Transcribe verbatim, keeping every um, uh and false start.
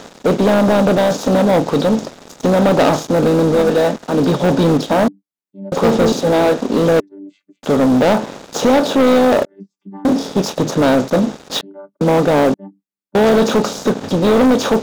Ve bir yandan da ben sinema okudum. Sinema da aslında benim böyle hani bir hobimken profesyonel durumda. Tiyatroya hiç gitmezdim. O geldi. Bu ara çok sık gidiyorum ve çok